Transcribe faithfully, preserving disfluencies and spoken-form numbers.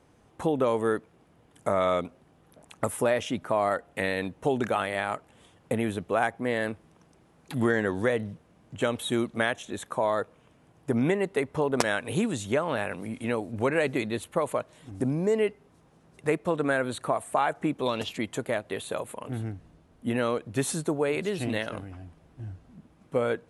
pulled over uh, a flashy car and pulled a guy out, and he was a black man wearing a red jumpsuit, matched his car. The minute they pulled him out, and he was yelling at him, you know, what did I do? This profile. Mm-hmm. The minute they pulled him out of his car, five people on the street took out their cell phones. Mm-hmm. You know, this is the way it it's is now. Yeah. But